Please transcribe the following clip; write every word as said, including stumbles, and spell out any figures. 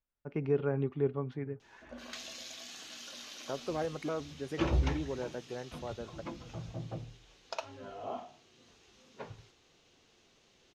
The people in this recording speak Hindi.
आके गिर रहा है न्यूक्लियर बम सीधे। तब तो भाई मतलब जैसे कि थ्योरी बोल रहा था ग्रैंडफादर का।